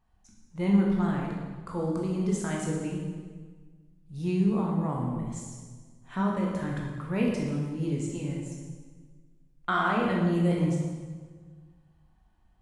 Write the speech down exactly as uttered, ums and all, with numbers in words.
then replied, coldly and decisively, "You are wrong, miss. How that title grated on Anita's ears. I am neither in